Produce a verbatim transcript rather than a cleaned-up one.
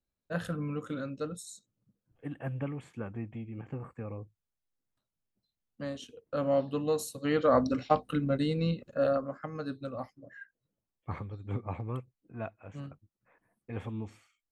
آخر ملوك الأندلس. الأندلس؟ لا، دي دي, دي محتاجة اختيارات. ماشي، أبو عبد الله الصغير، عبد الحق المريني، آه، محمد بن الأحمر. محمد بن الأحمر؟ لا، مم. استنى. اللي في النص.